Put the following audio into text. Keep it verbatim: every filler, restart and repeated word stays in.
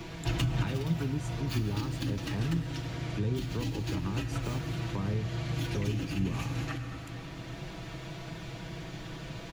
I want to listen to Last F M, play Drop of the Heart Stuff by Joy Chua.